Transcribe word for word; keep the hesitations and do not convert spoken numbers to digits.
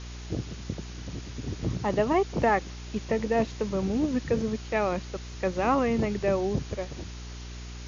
А давай так, и тогда, чтобы музыка звучала, чтоб сказала иногда утро.